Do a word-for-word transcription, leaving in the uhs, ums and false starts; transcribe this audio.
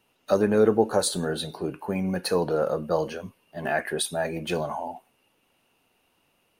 Other notable customers include Queen Matilda of Belgium and actress Maggie Gyllenhaal.